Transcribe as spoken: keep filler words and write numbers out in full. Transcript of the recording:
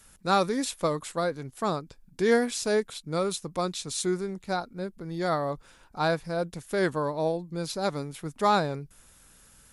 Now these folks right in front, dear sakes knows the bunch of soothing catnip and yarrow I've had to favor old Miss Evans with dryin'.